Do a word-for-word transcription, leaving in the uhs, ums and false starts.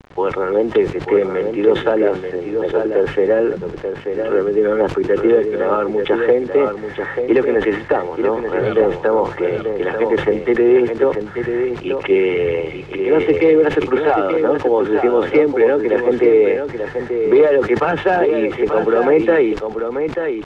Pues realmente que tienen veintidós salas en la capital federal, realmente tienen una expectativa de que va a haber mucha gente, y lo que necesitamos, ¿no? Realmente necesitamos que, que la gente se entere de esto y que, y que no se quede de brazos cruzados, ¿no? Como decimos siempre, ¿no? Que la gente vea lo que pasa y se comprometa y comprometa y